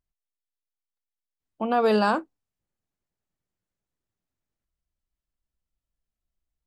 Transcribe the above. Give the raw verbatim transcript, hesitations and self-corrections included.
Una vela.